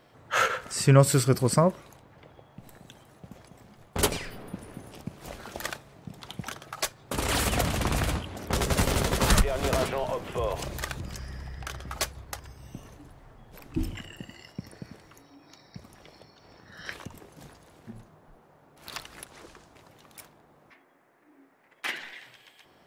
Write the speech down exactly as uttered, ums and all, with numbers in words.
Sinon ce serait trop simple. Dernier agent homme fort.